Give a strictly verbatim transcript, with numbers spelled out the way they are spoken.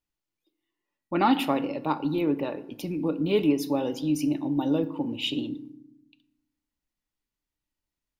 When I tried it about a year ago, it didn't work nearly as well as using it on my local machine.